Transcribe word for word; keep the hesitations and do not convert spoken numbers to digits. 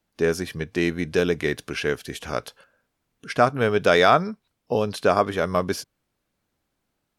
der sich mit Devi Delegate beschäftigt hat. Starten wir mit Diane und da habe ich einmal ein bisschen